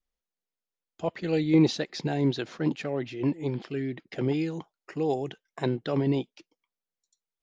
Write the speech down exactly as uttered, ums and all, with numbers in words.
Popular unisex names of French origin include Camille, Claude, and Dominique.